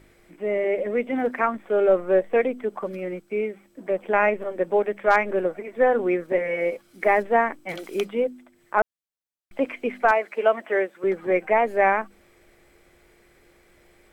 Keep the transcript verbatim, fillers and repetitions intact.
The Regional Council of uh, thirty-two communities that lies on the border triangle of Israel with uh, Gaza and Egypt. Out sixty-five kilometers with uh, Gaza,